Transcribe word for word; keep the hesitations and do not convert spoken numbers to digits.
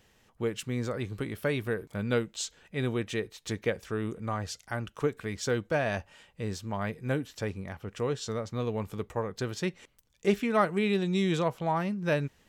which means that you can put your favourite uh, notes in a widget to get through nice and quickly. So Bear is my note-taking app of choice, so that's another one for the productivity. If you like reading the news offline, then